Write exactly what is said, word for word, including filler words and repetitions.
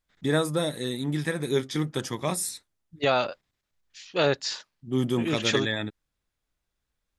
Biraz da e, İngiltere'de ırkçılık da çok az. Ya evet, Duyduğum kadarıyla ırkçılık yani.